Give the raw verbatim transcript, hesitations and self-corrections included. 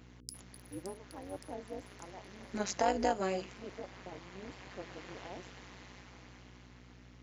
но ставь давай